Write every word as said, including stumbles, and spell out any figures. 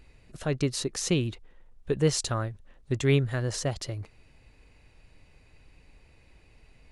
If I did succeed, but this time the dream had a setting.